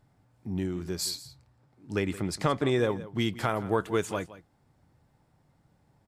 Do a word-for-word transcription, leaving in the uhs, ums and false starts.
knew this lady from this company that we kind of worked with like